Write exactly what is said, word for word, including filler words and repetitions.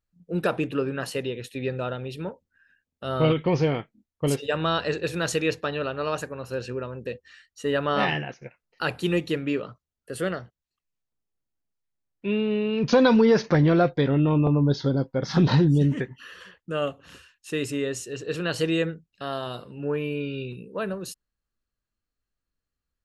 un capítulo de una serie que estoy viendo ahora mismo. Uh, ¿Cuál- ¿Cómo se llama? ¿Cuál Se es? llama, es, es una serie española, no la vas a conocer seguramente. Se llama Ah, no sé. Aquí no hay quien viva. ¿Te suena? Mm, suena muy española, pero no, no, no me suena personalmente. No, sí, sí, es, es, es una serie ah, muy, bueno,